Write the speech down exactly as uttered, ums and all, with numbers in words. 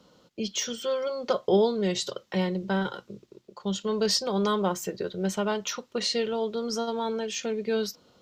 İç huzurunda olmuyor işte. Yani ben konuşmanın başında ondan bahsediyordum. Mesela ben çok başarılı olduğum zamanları şöyle bir gözden